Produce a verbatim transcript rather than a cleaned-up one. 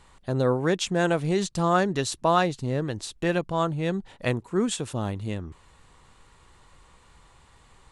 And the rich men of his time despised him, and spit upon him, and crucified him.